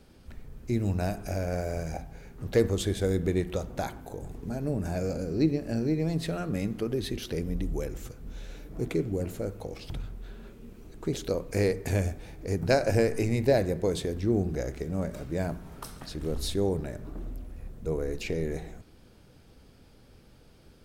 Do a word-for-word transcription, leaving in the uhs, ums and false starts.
In una, eh, un tempo si sarebbe detto attacco, ma non un ridimensionamento dei sistemi di welfare, perché il welfare costa. Questo è, è, è da, è in Italia poi si aggiunga che noi abbiamo una situazione dove c'è